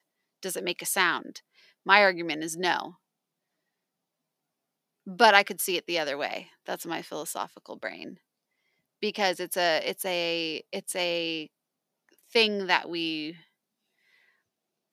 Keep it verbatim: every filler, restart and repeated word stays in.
Does it make a sound? My argument is no. But I could see it the other way. That's my philosophical brain. Because it's a it's a it's a thing that we